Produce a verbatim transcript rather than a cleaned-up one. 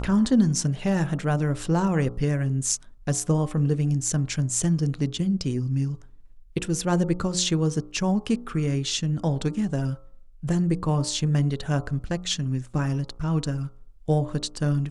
Countenance and hair had rather a flowery appearance, as though from living in some transcendently genteel mill. It was rather because she was a chalky creation altogether, than because she mended her complexion with violet powder, or had turned